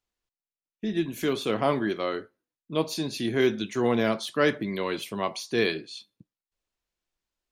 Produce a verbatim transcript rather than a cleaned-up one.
He didn't feel so hungry, though, not since he heard the drawn-out scraping noise from upstairs.